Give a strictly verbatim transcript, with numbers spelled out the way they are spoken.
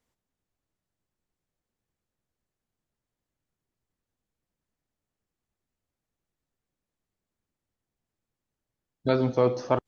لازم تقعد تتفرج